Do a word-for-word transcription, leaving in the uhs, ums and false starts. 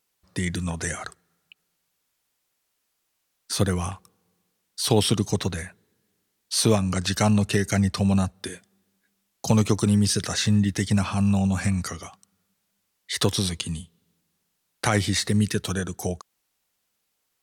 ているのである。それはそうすることでスワンが時間の経過に伴ってこの曲に見せた心理的な反応の変化が一続きに対比して見て取れる効果